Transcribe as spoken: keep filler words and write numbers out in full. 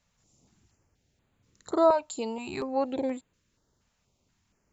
кракен и его друзья